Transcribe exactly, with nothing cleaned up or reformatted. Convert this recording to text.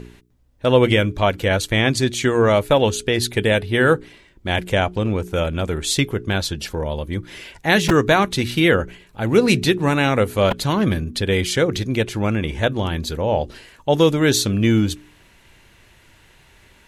Hello again, podcast fans. It's your uh, fellow space cadet here, Matt Kaplan, with uh, another secret message for all of you. As you're about to hear, I really did run out of uh, time in today's show. Didn't get to run any headlines at all, although there is some news